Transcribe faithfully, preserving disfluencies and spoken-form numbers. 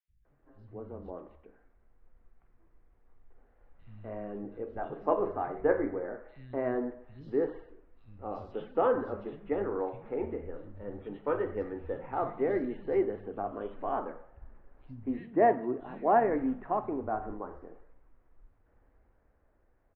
was a monster. And it, that was publicized everywhere. And this, uh, the son of this general came to him and confronted him and said, "How dare you say this about my father? He's dead. Why are you talking about him like this?"